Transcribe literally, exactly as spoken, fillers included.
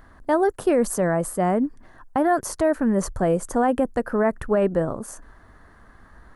Now look here, sir, I said. I don't stir from this place till I get the correct way bills.